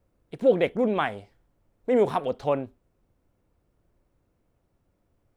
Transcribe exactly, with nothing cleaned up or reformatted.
ไอ้พวกเด็กรุ่นใหม่ไม่มีความอดทน